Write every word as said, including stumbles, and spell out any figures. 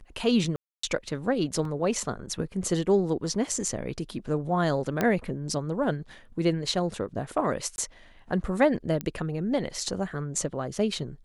Occasional destructive raids on the wastelands were considered all that was necessary to keep the wild Americans on the run within the shelter of their forests, and prevent their becoming a menace to the Han civilization.